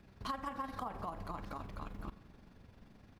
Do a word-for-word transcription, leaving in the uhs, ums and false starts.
พัดพัดพัดกอดกอดกอดกอดกอดกอด